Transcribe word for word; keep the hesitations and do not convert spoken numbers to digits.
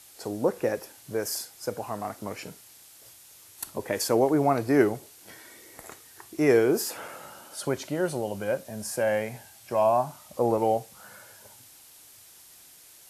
to look at this simple harmonic motion. Okay, so what we want to do is switch gears a little bit and say, draw a little